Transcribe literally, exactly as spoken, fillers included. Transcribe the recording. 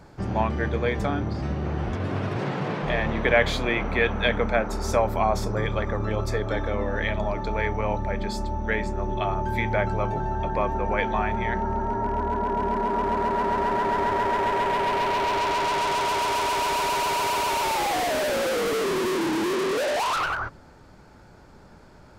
longer delay times. And you could actually get EchoPad to self-oscillate like a real tape echo or analog delay will by just raising the uh, feedback level above the white line here.